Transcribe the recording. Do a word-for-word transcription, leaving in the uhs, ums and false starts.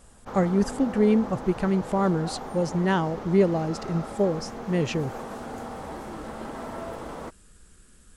Our youthful dream of becoming farmers was now realized in fullest measure.